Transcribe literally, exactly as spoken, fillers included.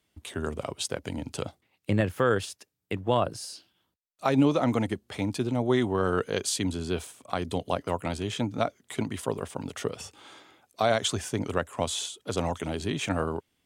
career that I was stepping into. And at first, it was. I know that I'm going to get painted in a way where it seems as if I don't like the organisation. That couldn't be further from the truth. I actually think the Red Cross as an organisation are